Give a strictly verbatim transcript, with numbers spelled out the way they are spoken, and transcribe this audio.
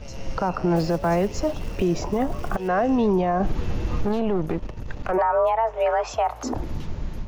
Как называется песня «Она меня не любит»? Она мне разбила сердце.